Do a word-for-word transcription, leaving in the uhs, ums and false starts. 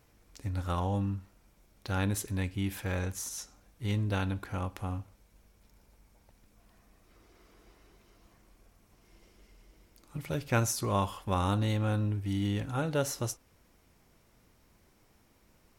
den Raum deines Energiefelds in deinem Körper. Und vielleicht kannst du auch wahrnehmen, wie all das, was